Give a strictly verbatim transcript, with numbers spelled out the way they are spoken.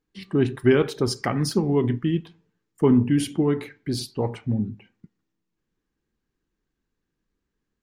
Sie durchquert das ganze Ruhrgebiet von Duisburg bis Dortmund.